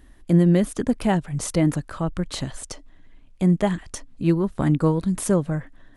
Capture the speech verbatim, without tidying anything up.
In the midst of the cavern stands a copper chest. In that you will find gold and silver,